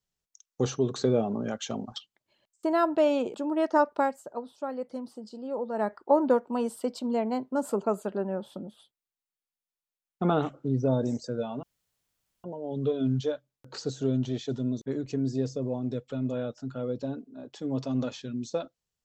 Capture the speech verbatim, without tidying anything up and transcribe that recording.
Hoş bulduk Seda Hanım, iyi akşamlar. Sinan Bey, Cumhuriyet Halk Partisi Avustralya temsilciliği olarak on dört Mayıs seçimlerine nasıl hazırlanıyorsunuz? Hemen izah edeyim Seda Hanım. Ama ondan önce, kısa süre önce yaşadığımız ve ülkemizi yasa boğan depremde hayatını kaybeden tüm vatandaşlarımıza